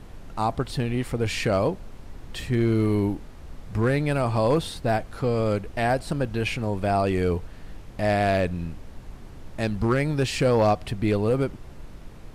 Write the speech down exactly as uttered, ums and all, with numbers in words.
opportunity for the show to bring in a host that could add some additional value and and bring the show up to be a little bit